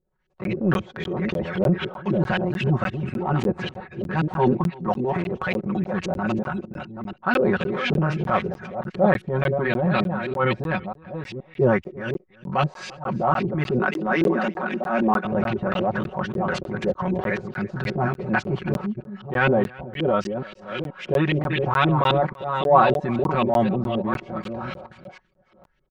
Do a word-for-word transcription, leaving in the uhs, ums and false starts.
Die Industrieentwicklung und seine innovativen Ansätze, die Plattform und Blockchain geprägten Umweltstandard standen. Hallo Erik, schön, dass du da bist. Ja, vielen Dank für die Einladung, ich freue mich sehr. Erik, was darf ich mir denn als Laie unter kapitalmarktrechtlicher Beratung vorstellen? Das klingt sehr komplex, kannst du das mal nackig machen? Gerne, ich probiere das. Ja. Stell den Kapitalmarkt vor als den Motorraum unserer Wirtschaft.